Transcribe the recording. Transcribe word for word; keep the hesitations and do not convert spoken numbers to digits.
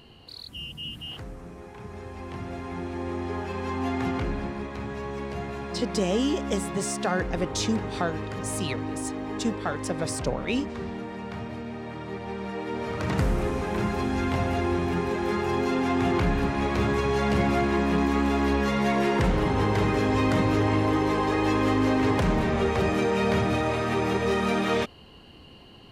Today is the start of a two-part series, two parts of a story.